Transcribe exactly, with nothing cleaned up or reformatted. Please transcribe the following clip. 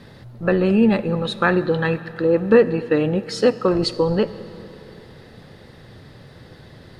Ballerina in uno squallido nightclub di Phoenix corrisponde